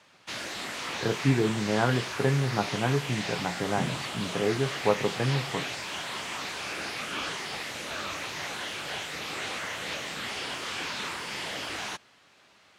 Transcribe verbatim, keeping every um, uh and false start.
Recibe innumerables premios nacionales e internacionales, entre ellos cuatro premios Goya.